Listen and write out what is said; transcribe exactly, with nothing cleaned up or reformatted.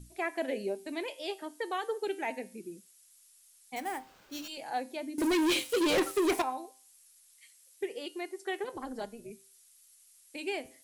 क्या कर रही हो? तो मैंने एक हफ्ते बाद उनको रिप्लाई करती थी, है ना, कि आ, कि अभी तो मैं ये ये आऊँ, फिर एक मैसेज करके मैं भाग जाती थी, ठीक है।